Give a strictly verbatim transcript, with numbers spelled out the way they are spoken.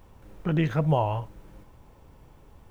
สวัสดีครับหมอ